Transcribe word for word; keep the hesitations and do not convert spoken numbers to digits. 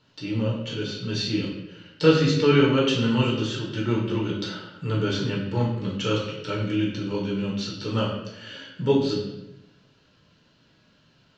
да има чрез Месия. Тази история обаче не може да се отдели от другата. Небесният бунт на част от ангелите, водени от Сатана. Бог